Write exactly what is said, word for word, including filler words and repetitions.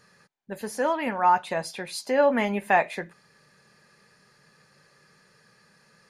The facility in Rochester still manufactured